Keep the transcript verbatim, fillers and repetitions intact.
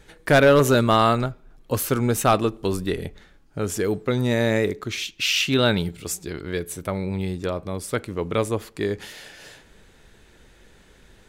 Karel Zeman o sedmdesát let později. Prostě úplně jako šílený prostě věci tam umějí dělat, no, jsou taky obrazovky.